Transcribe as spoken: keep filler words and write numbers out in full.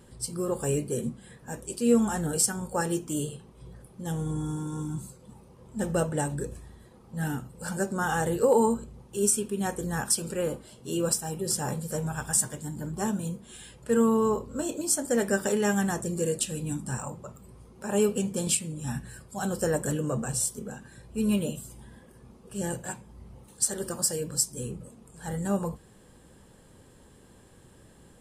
siguro kayo din. At ito yung ano, isang quality ng nagbablog na hanggat maaari, oo, iisipin natin na siyempre iiwas tayo doon sa hindi tayo makakasakit ng damdamin. Pero may, minsan talaga kailangan natin diretsuhin yung tao para yung intention niya kung ano talaga lumabas, di ba? Yun yun eh. Kaya ah, salute ako sa iyo, Boss Dave. Halimbawa mag